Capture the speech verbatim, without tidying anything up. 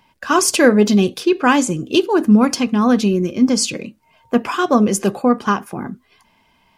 Costs to originate keep rising even with more technology in the industry. The problem is the core platform.